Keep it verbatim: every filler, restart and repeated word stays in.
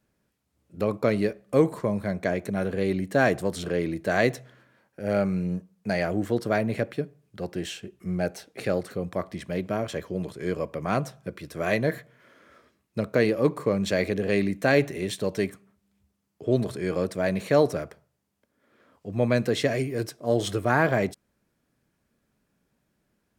Dan kan je ook gewoon gaan kijken naar de realiteit. Wat is realiteit? Um, nou ja, hoeveel te weinig heb je? Dat is met geld gewoon praktisch meetbaar. Zeg honderd euro per maand, heb je te weinig. Dan kan je ook gewoon zeggen, de realiteit is dat ik honderd euro te weinig geld heb. Op het moment dat jij het als de waarheid